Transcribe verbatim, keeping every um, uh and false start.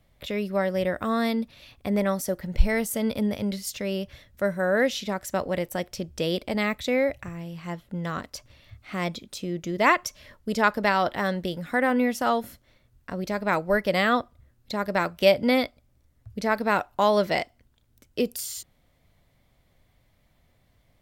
you are later on, and then also comparison in the industry. For her, she talks about what it's like to date an actor. I have not had to do that. We talk about um, being hard on yourself. Uh, we talk about working out. We talk about getting it. We talk about all of it. It's